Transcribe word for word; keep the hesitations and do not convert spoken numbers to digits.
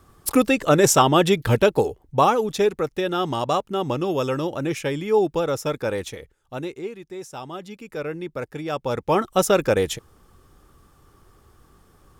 સાંસ્કૃતિક અને સામાજિક ઘટકો બાળઉછેર પ્રત્યેના માબાપના મનોવલણો અને શૈલીઓ ઉપર અસર કરે છે અને એ રીતે સામાજિકીકરણની પ્રક્રિયા પર પણ અસર કરે છે.